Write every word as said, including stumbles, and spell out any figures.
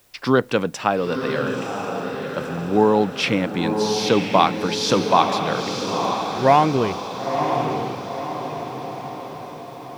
stripped of a title that they earned, of world champion soapbox for soapbox derby. Wrongly.